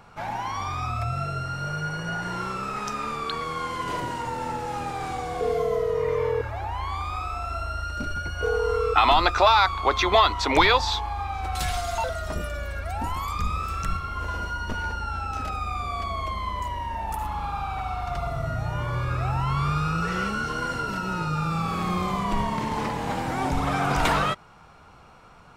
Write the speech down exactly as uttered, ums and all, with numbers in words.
I'm on the clock. What you want? Some wheels?